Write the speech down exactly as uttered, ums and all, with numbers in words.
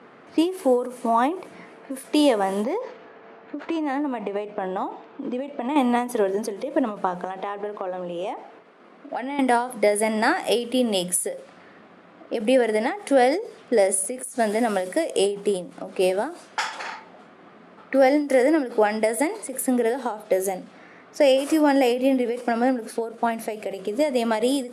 Three four point ஃபிஃப்டியை வந்து ஃபிஃப்டீனால் நம்ம divide பண்ணோம். டிவைட் பண்ணால் என்ன ஆன்சர் வருதுன்னு சொல்லிட்டு இப்போ நம்ம பார்க்கலாம். Tablet காலம்லேயே one and half டசன்னா eighteen x எப்படி வருதுன்னா டுவெல் ப்ளஸ் சிக்ஸ் வந்து நம்மளுக்கு எயிட்டீன். ஓகேவா, டுவெல்ன்றது நம்மளுக்கு one dozen, சிக்ஸுங்கிறது half dozen. So eighty ஒனில் எயிட்டீன் டிவைட் பண்ணும்போது நம்மளுக்கு ஃபோர் பாயிண்ட் ஃபைவ் கிடைக்கிது. அதே மாதிரி இது